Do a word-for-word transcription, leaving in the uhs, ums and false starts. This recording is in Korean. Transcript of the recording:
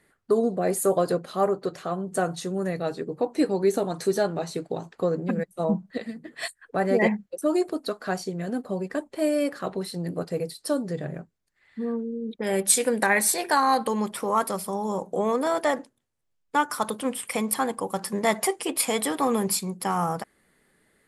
너무 맛있어가지고 바로 또 다음 잔 주문해가지고 커피 거기서만 두 잔 마시고 왔거든요. 그래서 만약에 네. 서귀포 쪽 가시면은 거기 카페 가보시는 거 되게 추천드려요. 음, 네, 지금 날씨가 너무 좋아져서 어느 데나 가도 좀 괜찮을 것 같은데, 특히 제주도는 진짜